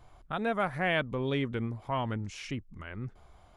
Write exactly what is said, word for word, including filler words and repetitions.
I never had believed in harming sheepmen.